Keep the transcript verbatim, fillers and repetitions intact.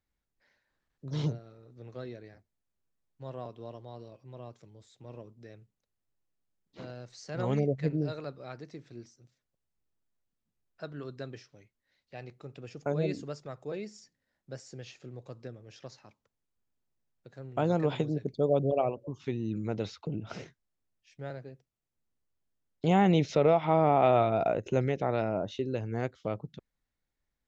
فبنغير يعني، مرة أقعد ورا، مرة أقعد في النص، مرة قدام. آه، في هو انا الثانوي الوحيد كان اللي أغلب قعدتي في الس... قبل قدام بشوية. يعني كنت بشوف انا كويس وبسمع كويس، بس مش في المقدمة، مش راس حرب، فكان انا مكان الوحيد اللي مزعج. كنت بقعد ورا على طول في المدرسه كلها. اشمعنى كده؟ يعني بصراحه اتلميت على شله هناك فكنت